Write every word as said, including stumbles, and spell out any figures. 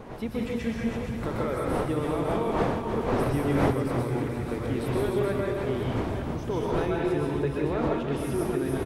Типа чуть-чуть, как раз сделано наоборот, сделано посмотрим, какие стоят брать, и что установить такие лампочки, ссылки на них.